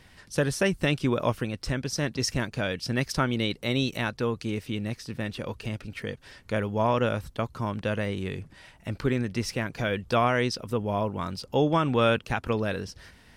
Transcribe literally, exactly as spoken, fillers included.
So to say thank you, we're offering a ten percent discount code. So next time you need any outdoor gear for your next adventure or camping trip, go to wild earth dot com dot a u and put in the discount code Diaries of the Wild Ones, all one word, capital letters.